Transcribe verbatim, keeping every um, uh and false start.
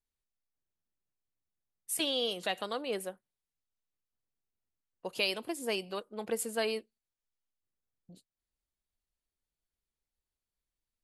Sim, já economiza. Porque aí não precisa ir, do- não precisa ir.